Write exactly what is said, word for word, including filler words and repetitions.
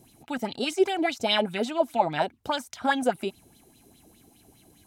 with an easy-to-understand visual format plus tons of features.